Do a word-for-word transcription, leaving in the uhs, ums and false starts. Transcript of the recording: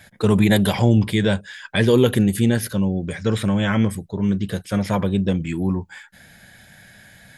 كانوا بينجحوهم كده. عايز اقول لك ان في ناس كانوا بيحضروا ثانويه عامه في الكورونا دي، كانت سنه صعبه جدا بيقولوا.